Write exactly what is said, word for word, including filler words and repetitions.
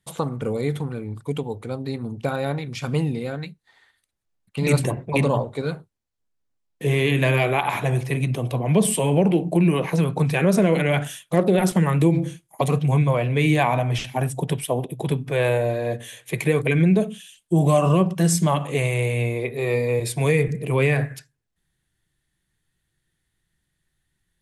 اصلا روايته من الكتب والكلام دي ممتعه يعني، مش همل يعني كأني بسمع جدا محاضره او جدا. كده. إيه لا لا لا، احلى بكتير جدا طبعا. بص هو برضو كله حسب الكونت. يعني مثلا انا جربت اني اسمع من عندهم محاضرات مهمه وعلميه على مش عارف كتب صوت، كتب آه، فكريه وكلام من ده. وجربت اسمع آه، آه، اسمه ايه، روايات.